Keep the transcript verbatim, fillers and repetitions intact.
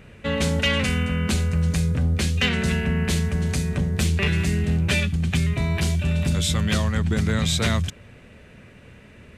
Some of y'all never been down south.